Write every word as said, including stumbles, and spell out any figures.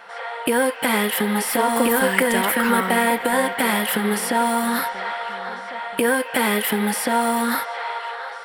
You're bad for my soul. You're good for my bad, but bad for my soul. You're bad for my soul.